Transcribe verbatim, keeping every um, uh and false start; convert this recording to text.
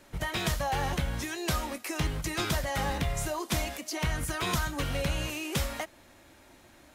than leather. You know we could do better, so take a chance and run with me.